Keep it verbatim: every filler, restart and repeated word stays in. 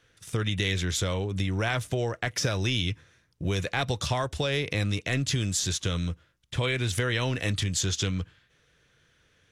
thirty days or so. The RAV four X L E with Apple CarPlay and the Entune system, Toyota's very own Entune system.